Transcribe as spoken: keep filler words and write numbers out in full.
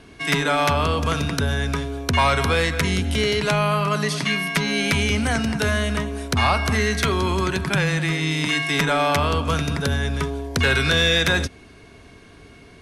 तेरा बंधन पार्वती के लाल शिव जी नंदन, हाथे जोड़ करे तेरा बंधन चरण रज